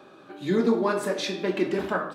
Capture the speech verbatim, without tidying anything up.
You're the ones that should make a difference.